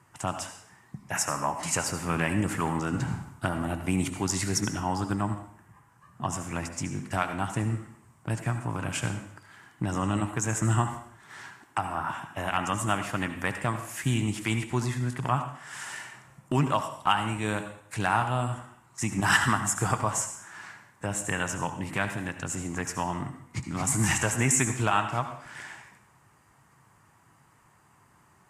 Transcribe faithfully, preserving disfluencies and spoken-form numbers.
hat, das war überhaupt nicht das, was wir da hingeflogen sind. Äh, man hat wenig Positives mit nach Hause genommen. Außer vielleicht die Tage nach dem Wettkampf, wo wir da schön in der Sonne noch gesessen haben. Aber äh, ansonsten habe ich von dem Wettkampf viel, nicht wenig Positives mitgebracht. Und auch einige klare Signale meines Körpers, dass der das überhaupt nicht geil findet, dass ich in sechs Wochen was das nächste geplant habe.